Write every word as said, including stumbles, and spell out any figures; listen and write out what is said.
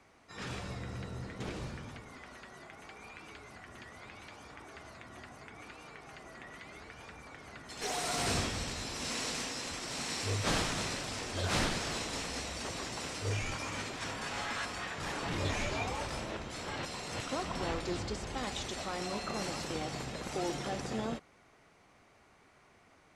Is dispatched to primary chronosphere. All personnel